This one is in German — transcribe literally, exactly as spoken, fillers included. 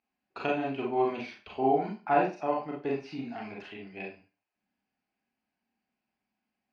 können sowohl mit Strom als auch mit Benzin angetrieben werden.